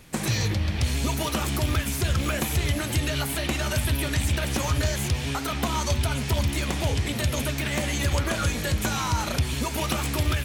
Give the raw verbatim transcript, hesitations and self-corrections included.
No podrás convencerme si no entiendes las heridas, decepciones y traiciones. Atrapado tanto tiempo, intentos de creer y de volverlo a intentar. No podrás convencerme.